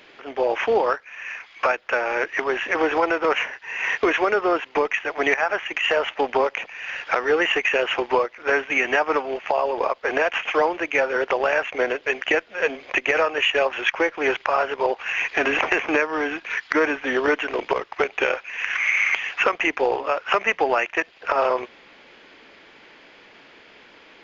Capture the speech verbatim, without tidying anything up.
ball four. But uh, it was it was one of those it was one of those books that when you have a successful book, a really successful book, there's the inevitable follow-up, and that's thrown together at the last minute and get and to get on the shelves as quickly as possible, and it's, it's never as good as the original book. But uh, some people uh, some people liked it. Um,